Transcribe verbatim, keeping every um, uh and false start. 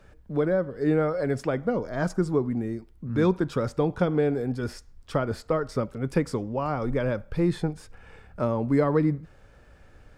whatever, you know, and it's like, no, ask us what we need, mm-hmm. build the trust. Don't come in and just try to start something. It takes a while. You got to have patience. Um, we already